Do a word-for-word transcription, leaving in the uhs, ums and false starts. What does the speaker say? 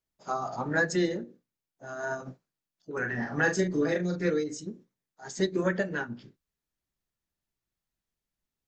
আহ, আমরা যে আহ কি বলে না, আমরা যে গ্রহের মধ্যে রয়েছি, আর সেই গ্রহটার নাম কি?